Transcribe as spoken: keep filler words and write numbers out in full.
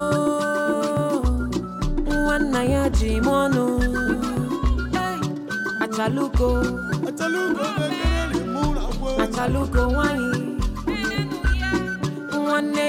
Nwanna ya ji mọnụ Achaluko Achaluko Achaluko nwanyị Nwanne